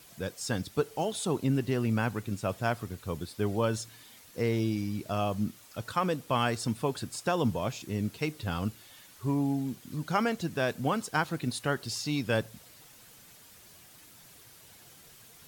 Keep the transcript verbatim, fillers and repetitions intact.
that sense. But also in the Daily Maverick in South Africa, Cobus, there was a um, a comment by some folks at Stellenbosch in Cape Town who who commented that once Africans start to see that